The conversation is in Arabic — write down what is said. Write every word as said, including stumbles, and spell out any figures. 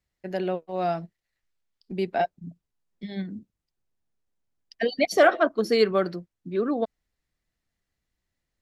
كده اللي هو بيبقى. مم. انا نفسي اروح على القصير برضو بيقولوا.